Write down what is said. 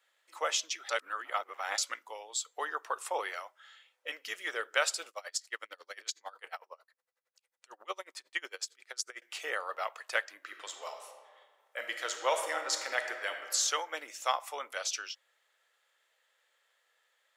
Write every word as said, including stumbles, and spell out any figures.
questions you have in your investment goals or your portfolio and give you their best advice given their latest market outlook. They're willing to do this because they care about protecting people's wealth and because Wealthion has connected them with so many thoughtful investors.